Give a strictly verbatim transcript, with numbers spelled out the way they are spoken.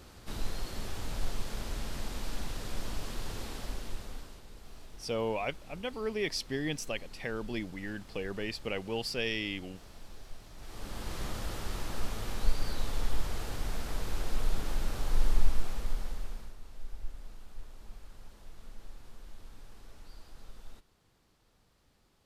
So I've, I've never really experienced like a terribly weird player base, but I will say